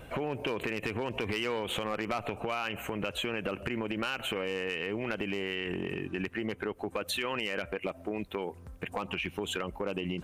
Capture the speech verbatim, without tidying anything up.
Conto, tenete conto che io sono arrivato qua in fondazione dal primo di marzo e una delle, delle prime preoccupazioni era per l'appunto, per quanto ci fossero ancora degli